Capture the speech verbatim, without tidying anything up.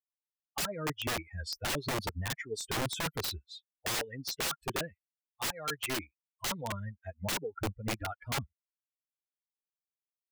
I R G has thousands of natural stone surfaces, all in stock today. I R G, online at marble company dot com.